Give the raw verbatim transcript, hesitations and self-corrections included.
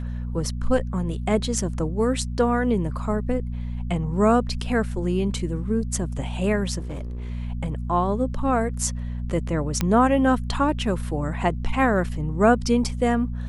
was put on the edges of the worst darn in the carpet and rubbed carefully into the roots of the hairs of it, and all the parts that there was not enough tacho for had paraffin rubbed into them